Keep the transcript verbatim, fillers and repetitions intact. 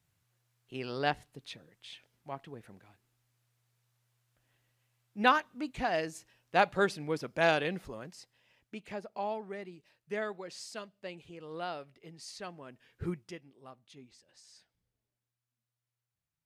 He left the church, walked away from God. Not because that person was a bad influence, because already there was something he loved in someone who didn't love Jesus.